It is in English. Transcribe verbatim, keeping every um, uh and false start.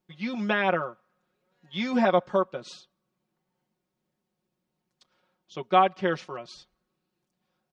You matter. You have a purpose. So God cares for us.